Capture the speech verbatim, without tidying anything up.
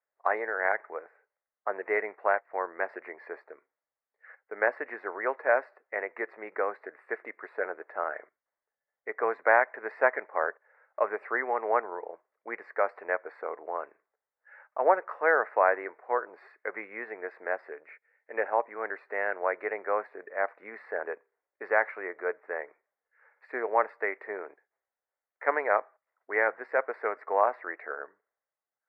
I interact with on the dating platform messaging system. The message is a real test, and it gets me ghosted fifty percent of the time. It goes back to the second part of the three one one rule we discussed in episode one. I want to clarify the importance of you using this message and to help you understand why getting ghosted after you send it is actually a good thing. So you'll want to stay tuned. Coming up, we have this episode's glossary term,